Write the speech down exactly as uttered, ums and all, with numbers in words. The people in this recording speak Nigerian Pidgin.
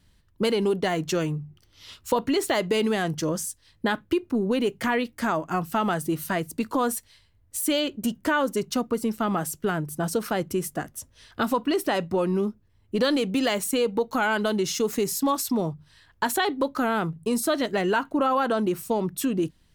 make dem no die join. For place like Benue and Jos, na people wey dey carry cow and farmers dey fight because say the cows dey chop wetin farmers plant, na so fight take start. And for place like Borno, e don dey be like say Boko Haram don dey show face small small. Aside Boko Haram, insurgents like Lakurawa don dey form too. Dey